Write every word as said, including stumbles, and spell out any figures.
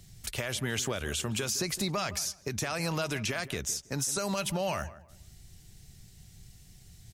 Cashmere sweaters from just sixty bucks, Italian leather jackets, and so much more.